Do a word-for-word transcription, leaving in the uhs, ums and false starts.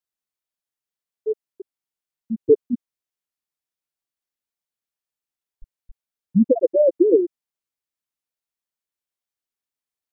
You got a bad day.